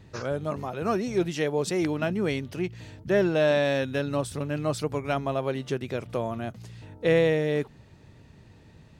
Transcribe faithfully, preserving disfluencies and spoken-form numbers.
È normale, no? Io dicevo, sei una new entry del, del nostro, nel nostro programma La Valigia di Cartone. E